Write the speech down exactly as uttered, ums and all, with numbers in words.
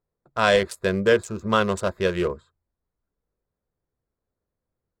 a extender sus manos hacia Dios.